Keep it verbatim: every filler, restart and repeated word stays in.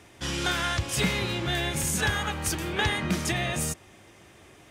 My team is set up to